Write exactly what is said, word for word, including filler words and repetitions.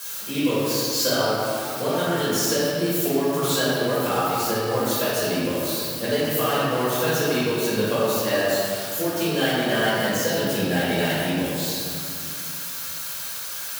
Ebooks sell one hundred seventy-four percent more copies than more expensive ebooks. And they define more expensive ebooks in the Post as fourteen ninety-nine and seventeen ninety-nine ebooks.